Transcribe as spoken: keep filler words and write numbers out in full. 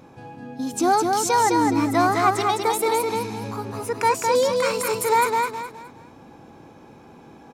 異常気象の謎をはじめとする小難しい解説は